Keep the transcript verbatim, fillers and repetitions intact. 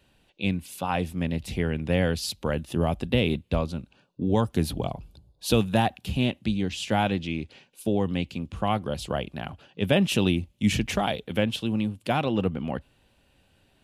in five minutes here and there spread throughout the day. It doesn't work as well. So that can't be your strategy for making progress right now. Eventually, you should try it. Eventually, when you've got a little bit more